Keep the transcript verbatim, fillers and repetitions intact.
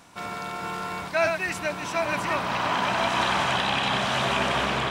Καθίστε μισό λεπτό.